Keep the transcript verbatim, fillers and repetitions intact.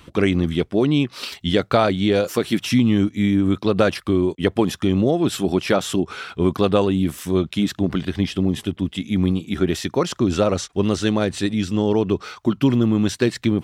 України в Японії, яка є фахівчиною і викладачкою японської мови. Свого часу викладала її в Київському політехнічному інституті імені Ігоря Сікорського. Зараз вона займається різного роду культурними, мистецькими